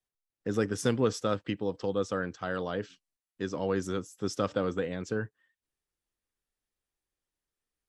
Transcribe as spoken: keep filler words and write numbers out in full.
is like the simplest stuff people have told us our entire life is always the, the stuff that was the answer.